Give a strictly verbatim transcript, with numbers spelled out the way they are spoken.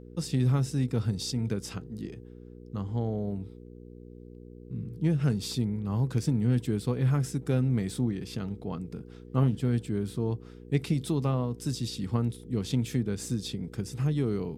其实它是一个很新的产业，然后嗯，因为很新，然后可是你会觉得说，哎、欸，它是跟美术也相关的，然后你就会觉得说，哎、欸，可以做到自己喜欢、有兴趣的事情，可是它又有